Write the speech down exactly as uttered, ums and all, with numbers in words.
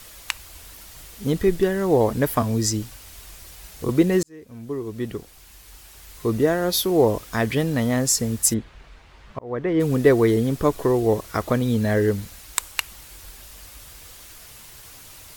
Nipa biara wo ne fanwuzi. Obi neze mburu obi do. Obiara so wo adwen na yansenti. Owode yehu de wo ye nyimpa koro wo akwane nyinarem.